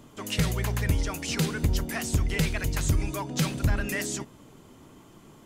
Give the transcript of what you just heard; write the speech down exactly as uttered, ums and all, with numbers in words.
또 키워 왜곡된 이정표를 비춰 뱃속에 가득 차 숨은 걱정도 다른 내 속